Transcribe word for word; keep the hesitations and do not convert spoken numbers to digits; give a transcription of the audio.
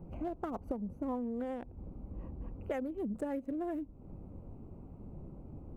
แค่ตอบส่งๆอ่ะแกไม่เห็นใจฉันเลย